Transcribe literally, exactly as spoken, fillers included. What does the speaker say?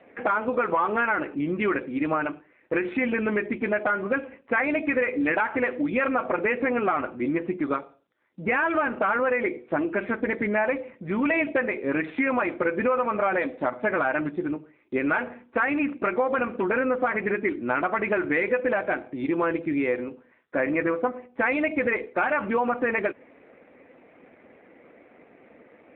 ടാങ്കുകൾ വാങ്ങാനാണ് ഇന്ത്യയുടെ തീരുമാനം. റഷ്യയിൽ നിന്നും എത്തിക്കുന്ന ടാങ്കുകൾ ചൈനയ്ക്കെതിരെ ലഡാക്കിലെ ഉയർന്ന പ്രദേശങ്ങളിലാണ് വിന്യസിക്കുക. ഗാൽവാൻ താഴ്വരയിലെ സംഘർഷത്തിന് പിന്നാലെ ജൂലൈയിൽ തന്നെ റഷ്യയുമായി പ്രതിരോധ മന്ത്രാലയം ചർച്ചകൾ ആരംഭിച്ചിരുന്നു. എന്നാൽ ചൈനീസ് പ്രകോപനം തുടരുന്ന സാഹചര്യത്തിൽ നടപടികൾ വേഗത്തിലാക്കാൻ തീരുമാനിക്കുകയായിരുന്നു. കഴിഞ്ഞ ദിവസം ചൈനയ്ക്കെതിരെ കര വ്യോമസേനകൾ